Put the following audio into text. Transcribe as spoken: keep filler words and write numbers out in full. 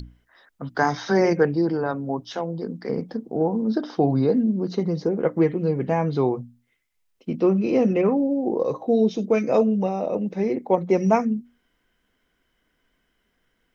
Cà phê gần như là một trong những cái thức uống rất phổ biến với trên thế giới và đặc biệt với người Việt Nam rồi. Thì tôi nghĩ là nếu ở khu xung quanh ông mà ông thấy còn tiềm năng